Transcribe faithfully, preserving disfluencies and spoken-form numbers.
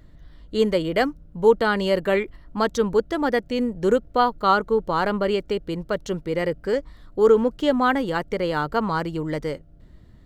இந்த இடம் பூட்டானியர்கள் மற்றும் புத்த மதத்தின் துருக்பா கார்கு பாரம்பரியத்தைப் பின்பற்றும் பிறருக்கு ஒரு முக்கியமான யாத்திரையாக மாறியுள்ளது.